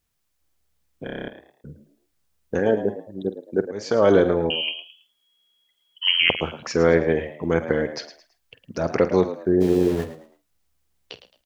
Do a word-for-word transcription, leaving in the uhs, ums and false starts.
É, é, de- de- depois você olha no mapa que você vai ver como é perto. Dá pra você